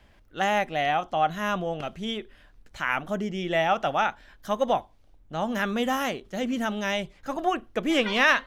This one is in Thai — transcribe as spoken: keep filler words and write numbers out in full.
แรกแล้วตอนห้าโมงอ่ะพี่ถามเขาดีๆแล้วแต่ว่าเขาก็บอกน้องงานไม่ได้จะให้พี่ทำไงเขาก็พูดกับพี่อย่างเงี้ย